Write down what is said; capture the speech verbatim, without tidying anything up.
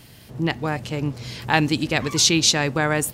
networking um, that you get with the She Show, whereas